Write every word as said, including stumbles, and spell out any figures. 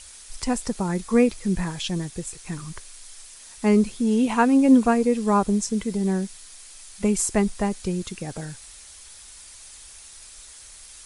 testified great compassion at this account, and he having invited Robinson to dinner, they spent that day together.